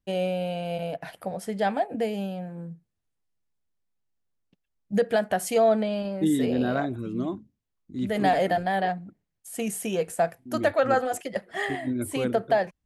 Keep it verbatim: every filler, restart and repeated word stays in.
eh, ay, ¿cómo se llaman? De, de plantaciones, Sí, de eh, naranjas, así, ¿no? Y de na- era frutas, Nara. Sí, sí, exacto. ¿Tú me te acuerdo. acuerdas más que yo? Sí, me Sí, acuerdo. total.